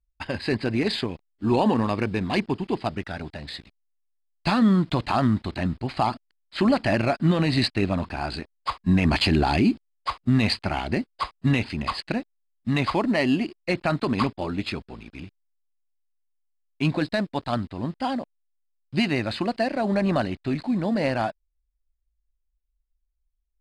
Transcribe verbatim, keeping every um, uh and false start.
Senza di esso l'uomo non avrebbe mai potuto fabbricare utensili. Tanto tanto tempo fa sulla terra non esistevano case, né macellai, né strade, né finestre, né fornelli e tantomeno pollici opponibili. In quel tempo tanto lontano viveva sulla terra un animaletto il cui nome era